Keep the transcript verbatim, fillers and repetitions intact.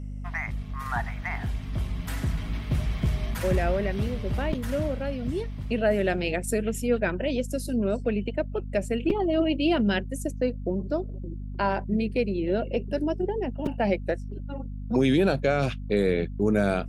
de Mala Idea. Hola, hola amigos de País Lobo, Radio Mía y Radio La Mega. Soy Rocío Cambra y esto es un nuevo Política Podcast. El día de hoy, día martes, estoy junto a mi querido Héctor Maturana. ¿Cómo estás, Héctor? Muy bien, acá eh, una